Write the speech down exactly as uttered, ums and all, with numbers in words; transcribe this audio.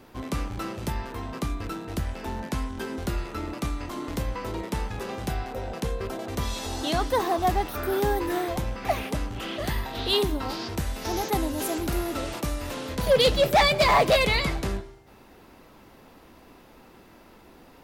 よく鼻が利くようね。いいわ、あなたの望み通り切り刻んであげる。